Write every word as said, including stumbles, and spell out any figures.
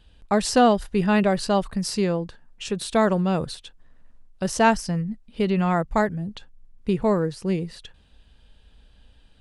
Our self behind our self concealed should startle most. Assassin hid in our apartment, be horror's least.